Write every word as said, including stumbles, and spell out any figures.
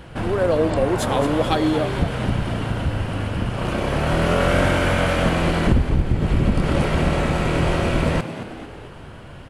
屌你老母臭閪啊！